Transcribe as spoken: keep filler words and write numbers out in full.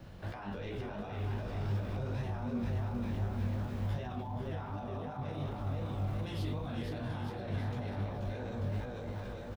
การตัวเองที่มันแบบเออพยายามพยายามพยายามพยายามมองพยายามแต่ว่าไม่ไม่ไม่คิดว่ามันจะเกิดอะไรพยายามเออเออ